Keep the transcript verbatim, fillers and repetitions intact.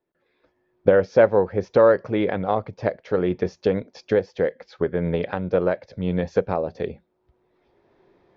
There are several historically and architecturally distinct districts within the Anderlecht municipality.